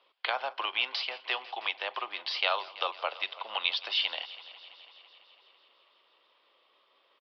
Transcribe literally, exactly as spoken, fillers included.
Cada província té un comitè provincial del Partit Comunista Xinès.